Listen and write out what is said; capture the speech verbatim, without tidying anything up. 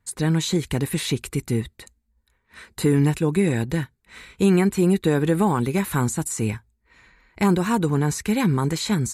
fönstren och kikade försiktigt ut. Tunet låg öde. Ingenting utöver det vanliga fanns att se. Ändå hade hon en skrämmande känsla